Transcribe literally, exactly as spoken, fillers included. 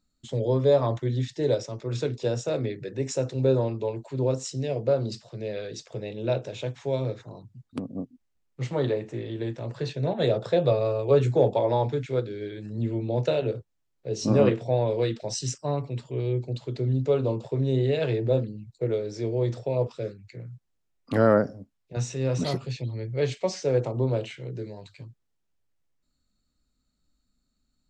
Son revers un peu lifté, là, c'est un peu le seul qui a ça, mais bah, dès que ça tombait dans, le- dans le coup droit de Sinner, bam, il se prenait, euh, il se prenait une latte à chaque fois. Enfin, Mm, mm. franchement, il a été, il a été impressionnant. Et après, bah, ouais, du coup, en parlant un peu, tu vois, de niveau mental, bah, Mm, Sinner, il mm. prend, euh, ouais, il prend six un contre, contre Tommy Paul dans le premier hier, et bam, il colle euh, zéro et trois après. Donc, euh, Ouais, ouais. assez, Mais assez c'est- impressionnant. Mais ouais, je pense que ça va être un beau match euh, demain, en tout cas.